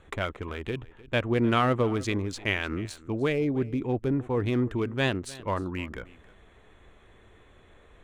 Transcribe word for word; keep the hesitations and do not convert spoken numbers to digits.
calculated that when Narva was in his hands, the way would be open for him to advance on Riga.